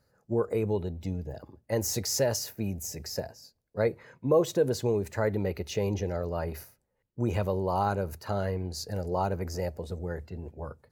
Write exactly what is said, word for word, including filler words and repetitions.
we're able to do them. And success feeds success, right? Most of us, when we've tried to make a change in our life, we have a lot of times and a lot of examples of where it didn't work.